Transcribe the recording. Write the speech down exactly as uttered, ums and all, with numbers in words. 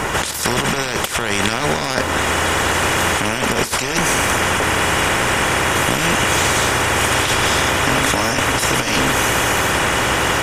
It's a little bit free, not a lot. Alright, that's good. Alright. And flat, it's the vein.